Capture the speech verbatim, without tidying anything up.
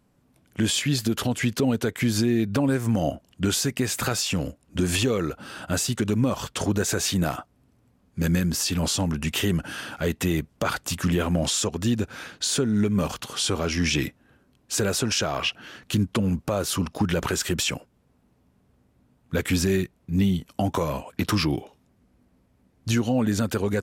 Le Suisse de trente-huit ans est accusé d'enlèvement, de séquestration, de viol, ainsi que de meurtre ou d'assassinat. Mais même si l'ensemble du crime a été particulièrement sordide, seul le meurtre sera jugé. C'est la seule charge qui ne tombe pas sous le coup de la prescription. L'accusé nie encore et toujours. Durant les interrogatoires,